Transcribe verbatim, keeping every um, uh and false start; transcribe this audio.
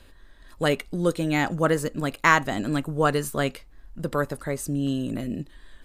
like looking at what is it like Advent and like what is like the birth of Christ mean, and